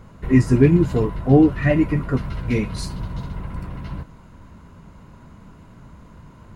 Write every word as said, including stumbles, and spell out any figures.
It is the venue for all Heineken Cup games.